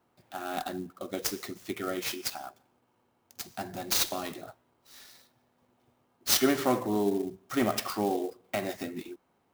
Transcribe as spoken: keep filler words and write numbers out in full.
uh, and I'll go to the Configuration tab, and then Spider. Screaming Frog will pretty much crawl anything that you